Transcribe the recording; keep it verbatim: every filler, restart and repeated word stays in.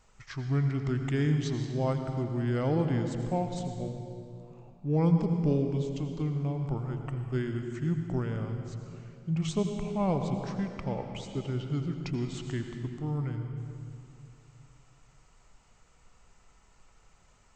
To render the games as like the reality as possible, one of the boldest of their number had conveyed a few brands into some piles of treetops that had hitherto escaped the burning.